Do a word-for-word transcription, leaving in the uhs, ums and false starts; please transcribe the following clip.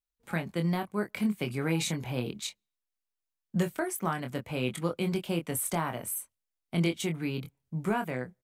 Print the network configuration page. The first line of the page will indicate the status, and it should read Brother